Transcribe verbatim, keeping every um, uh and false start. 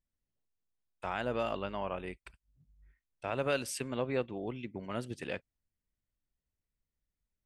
تعالى بقى، الله ينور عليك. تعالى بقى للسم الابيض وقول لي بمناسبه الاكل.